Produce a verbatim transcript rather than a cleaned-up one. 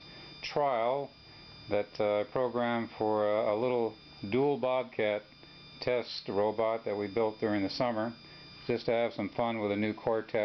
trial that I uh, programmed for a, a little dual Bobcat test robot that we built during the summer, just to have some fun with a new Cortex.